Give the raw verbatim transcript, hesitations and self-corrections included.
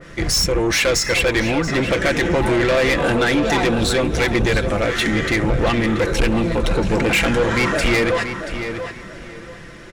Să reușească așa de mult. Din păcate, podul Iloaie, înainte de muzeum, trebuie de reparat cimitirul. Oamenii bătrâni nu pot coborî și am vorbit ieri